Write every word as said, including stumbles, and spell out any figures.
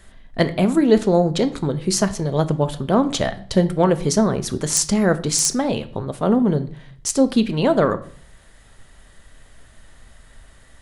and every little old gentleman who sat in a leather-bottomed armchair turned one of his eyes with a stare of dismay upon the phenomenon, still keeping the other up.